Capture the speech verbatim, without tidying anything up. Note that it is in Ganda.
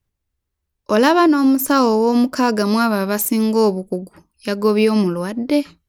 Olaba n'omusawo ow'omukaaga mu abo abasinga obukugu yagobye omulwadde?